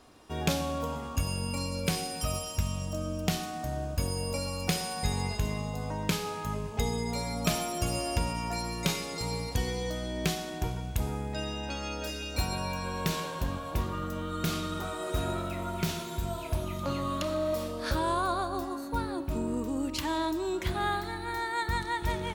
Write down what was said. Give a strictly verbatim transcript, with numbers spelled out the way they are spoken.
好花不常开，